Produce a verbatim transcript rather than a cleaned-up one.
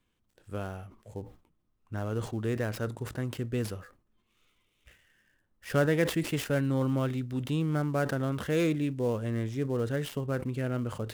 و خب نود خورده درصد گفتن که بذار. شاید اگر توی کشور نرمالی بودیم من بعد الان خیلی با انرژی بالاترش صحبت میکردم، به خاطر